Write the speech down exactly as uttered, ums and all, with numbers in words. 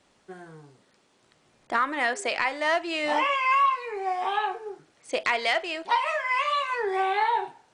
Domino, say I love you. Say I love you.